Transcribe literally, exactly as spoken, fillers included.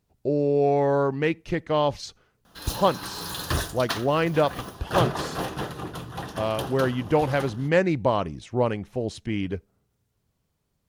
or make kickoffs punts, like lined up punts, uh, where you don't have as many bodies running full speed